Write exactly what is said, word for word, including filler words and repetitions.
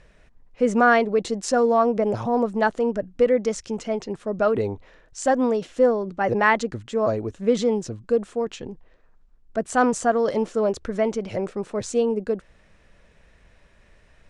His mind, which had so long been the home of nothing but bitter discontent and foreboding, suddenly filled by the magic of joy with visions of good fortune. But some subtle influence prevented him from foreseeing the good